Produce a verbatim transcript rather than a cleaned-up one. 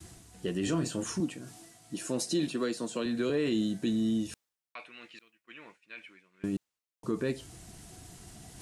Il y a des gens, ils sont fous, tu vois. Ils font style, tu vois, ils sont sur l'île de Ré et ils payent à tout le monde qu'ils ont du pognon. Au final, tu vois, ils ont eu copec.